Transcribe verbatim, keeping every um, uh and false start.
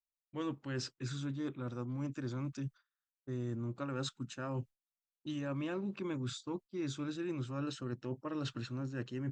Bueno, pues eso se oye, la verdad, muy interesante. Eh, nunca lo había escuchado. Y a mí algo que me gustó, que suele ser inusual, sobre todo para las personas de aquí de mi